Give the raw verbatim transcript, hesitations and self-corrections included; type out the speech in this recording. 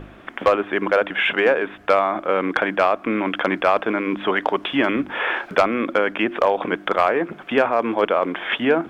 weil es eben relativ schwer ist, da ähm, Kandidaten und Kandidatinnen zu rekrutieren. Dann äh, geht's auch mit drei. Wir haben heute Abend vier